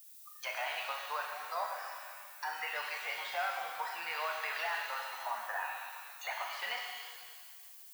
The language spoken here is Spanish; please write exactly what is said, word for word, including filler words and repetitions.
y académicos de todo el mundo ante lo que se denunciaba como un posible golpe blando en su contra. Las condiciones